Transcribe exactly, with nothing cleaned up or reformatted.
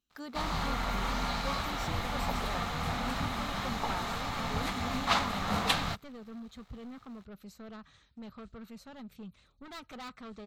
Good de otro muchos premios como profesora, mejor profesora, en fin, una crack auténtica.